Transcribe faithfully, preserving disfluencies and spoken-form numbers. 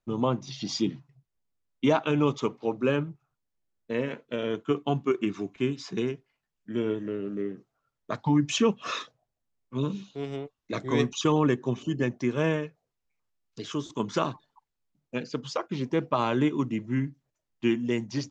moment difficile. Il y a un autre problème hein, euh, qu'on peut évoquer, c'est le, le, le, la corruption. Hein? Mm-hmm. La corruption, oui. Les conflits d'intérêts, des choses comme ça. C'est pour ça que j'étais parlé au début de l'indice